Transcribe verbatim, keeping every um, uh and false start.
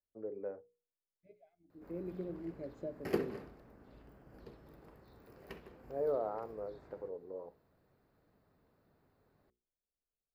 الحمد لله. كنت قايل لي كده ان انت هتسافر كده. ايوه يا عم، عايز اسافر والله.